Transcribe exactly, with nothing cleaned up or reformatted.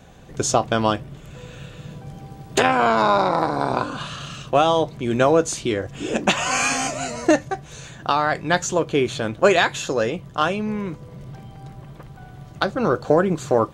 this up, am I? Ah, well, you know it's here. Alright, next location. Wait, actually, I'm... I've been recording for